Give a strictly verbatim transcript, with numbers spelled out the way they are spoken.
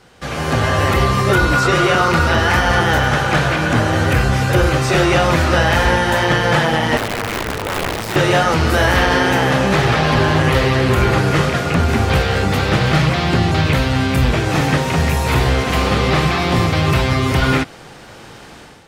Until you're mine, until you're mine, until you're mine.